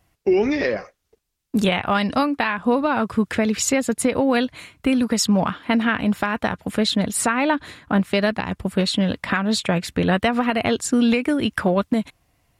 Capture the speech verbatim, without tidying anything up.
unge er. Ja, og en ung, der håber at kunne kvalificere sig til O L, det er Lukas Mohr. Han har en far, der er professionel sejler, og en fætter, der er professionel Counter-Strike-spiller. Derfor har det altid ligget i kortene,